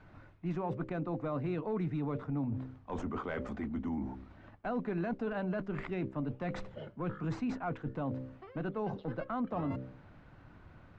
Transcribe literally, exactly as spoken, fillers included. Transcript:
die zoals bekend ook wel heer Olivier wordt genoemd. Als u begrijpt wat ik bedoel. Elke letter en lettergreep van de tekst wordt precies uitgeteld, met het oog op de aantallen